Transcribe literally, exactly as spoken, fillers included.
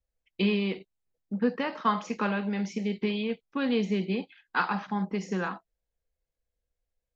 Et peut-être un psychologue, même s'il est payé, peut les aider à affronter cela.